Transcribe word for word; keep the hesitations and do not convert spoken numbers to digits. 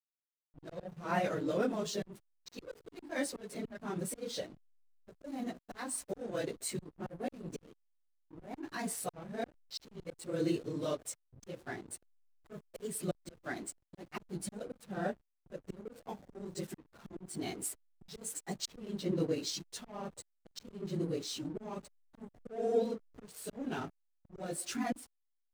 no high or low emotion. She was putting her sort of in the conversation. But then fast forward to my wedding date. When I saw her, she literally looked different. Her face looked different. Like I could tell it was her, but there was a whole different countenance. Just a change in the way she talked, a change in the way she walked. Her whole persona was transformed.